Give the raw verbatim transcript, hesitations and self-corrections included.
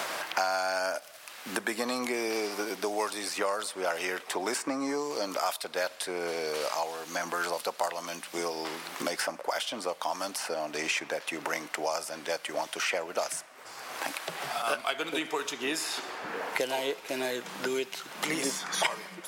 Uh, the beginning, uh, the, the word is yours. We are here to listening you, and after that, uh, our members of the parliament will make some questions or comments on the issue that you bring to us and that you want to share with us. Thank you. Um, I'm going to do in Portuguese. Can I, can I do it? Please. Sorry.